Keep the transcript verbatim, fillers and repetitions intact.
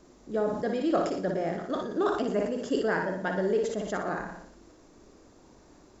your the baby got kick the bear or not not not exactly kick lah the but the leg stretch out lah